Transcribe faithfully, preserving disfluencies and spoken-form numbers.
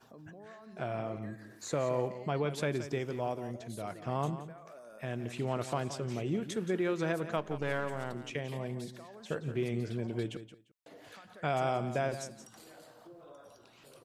Um, so my website is david lotherington dot com. And if you want to find some of my YouTube videos, I have a couple there where I'm channeling certain beings and individuals. Um, that's